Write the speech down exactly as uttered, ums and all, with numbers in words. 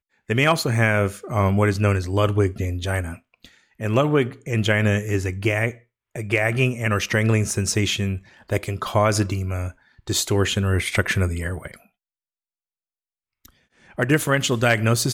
They may also have um, what is known as Ludwig angina. And Ludwig angina is a, gag, a gagging and or strangling sensation that can cause edema, distortion, or obstruction of the airway. Our differential diagnosis